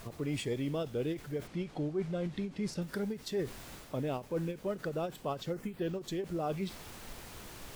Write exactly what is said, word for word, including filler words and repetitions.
આપણી શેરીમાં દરેક વ્યક્તિ કોવિડ નાઇન્ટીનથી સંક્રમિત છે અને આપણને પણ કદાચ પાછળથી તેનો ચેપ લાગી